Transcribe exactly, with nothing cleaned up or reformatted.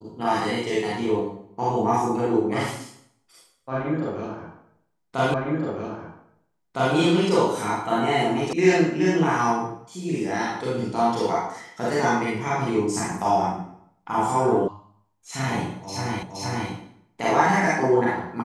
เราอาจจะได้เจอกันที่โรงเพราะผมว่าคุณก็ดูไงตอนนี้มันจบแล้วครับตอนนี้มันจบแล้วครับตอนนี้ยังไม่จบครับตอนนี้ยังไม่เรื่องเรื่องราวที่เหลือจนถึงตอนจบอ่ะเขาจะทำเป็นภาพยนตร์สามตอนเอาเข้าโรงใช่ใช่ใช่แต่ว่าถ้าการ์ตูนอ่ะ